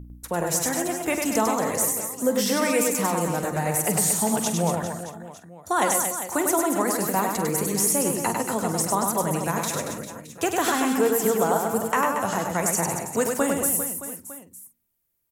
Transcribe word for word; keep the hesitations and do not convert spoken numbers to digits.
Sweaters starting at fifty dollars, luxurious Italian leather bags, and so much more. Plus, Quince only works with factories that use safe, ethical, and responsible manufacturing. Get the high-end goods you'll love without the high price tag with Quince.